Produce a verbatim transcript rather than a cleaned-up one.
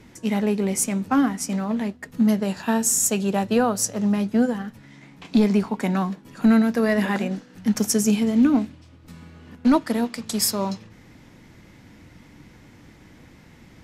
ir a la iglesia en paz, you know, like, ¿me dejas seguir a Dios? Él me ayuda. Y él dijo que no. Dijo, no, no te voy a dejar ir. Entonces dije de no. No creo que quiso